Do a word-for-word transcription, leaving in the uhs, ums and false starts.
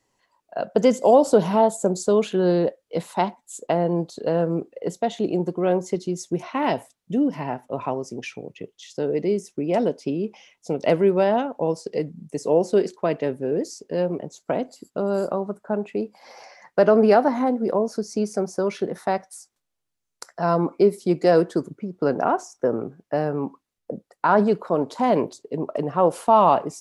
Uh, but it also has some social effects, and um, especially in the growing cities, we have do have a housing shortage. So it is reality. It's not everywhere. Also, it, this also is quite diverse um, and spread uh, over the country. But on the other hand, we also see some social effects. Um, if you go to the people and ask them, um, are you content in, in how far is